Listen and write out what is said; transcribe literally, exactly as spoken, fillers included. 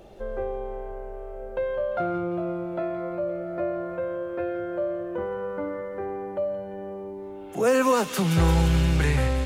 Vuelvo a tu nombre,